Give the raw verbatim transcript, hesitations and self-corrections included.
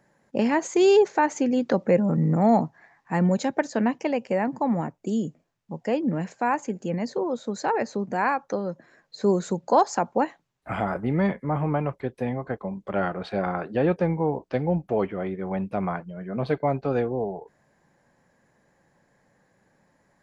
Es así facilito, pero no. Hay muchas personas que le quedan como a ti, ¿ok? No es fácil, tiene su, su, ¿sabes? Sus datos, su, su cosa, pues. Ajá, dime más o menos qué tengo que comprar. O sea, ya yo tengo, tengo un pollo ahí de buen tamaño. Yo no sé cuánto debo.